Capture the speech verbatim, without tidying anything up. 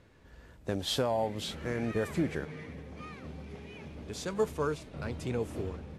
themselves and their future. December first, nineteen oh four.